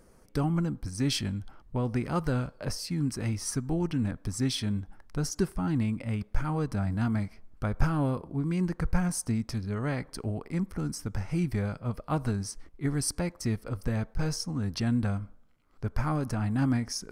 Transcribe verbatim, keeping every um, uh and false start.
dominant position while the other assumes a subordinate position, thus defining a power dynamic. By power, we mean the capacity to direct or influence the behavior of others irrespective of their personal agenda. The power dynamics